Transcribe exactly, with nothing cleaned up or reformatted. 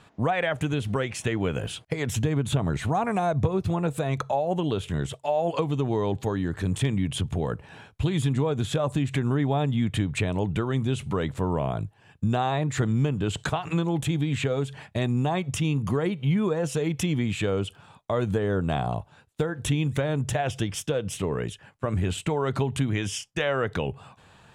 right after this break. Stay with us. Hey, it's David Summers. Ron and I both want to thank all the listeners all over the world for your continued support. Please enjoy the Southeastern Rewind YouTube channel during this break for Ron. Nine tremendous Continental T V shows and nineteen great U S A T V shows are there now. thirteen fantastic stud stories, from historical to hysterical.